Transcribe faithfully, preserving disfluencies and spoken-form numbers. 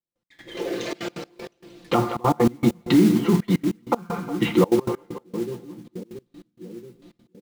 Das war eine Idee zu viel. Ich glaube,